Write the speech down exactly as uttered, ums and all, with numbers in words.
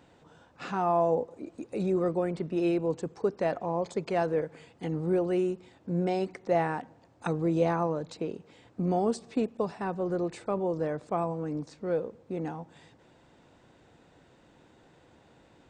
how you were going to be able to put that all together and really make that a reality. Most people have a little trouble there following through, you know.